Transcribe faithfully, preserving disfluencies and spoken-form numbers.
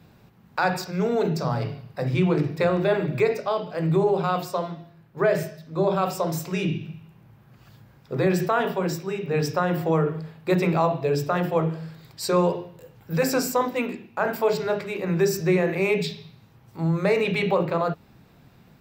at noontime, and he will tell them, get up and go have some rest, go have some sleep. So there's time for sleep, there's time for getting up, there's time for... So this is something, unfortunately, in this day and age, many people cannot